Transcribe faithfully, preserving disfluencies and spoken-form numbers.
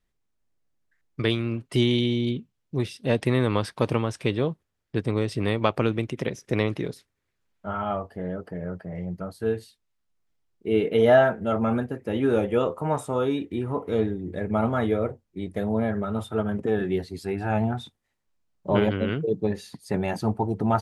veinte. Uy, ella tiene nomás cuatro más que yo. Yo tengo diecinueve, va para los veintitrés, tiene veintidós. Ah, ok, ok, ok. Entonces, eh, ella normalmente te ayuda. Yo, como soy hijo, el hermano mayor y tengo un hermano solamente de dieciséis años, Ujú. obviamente, pues se me hace un poquito más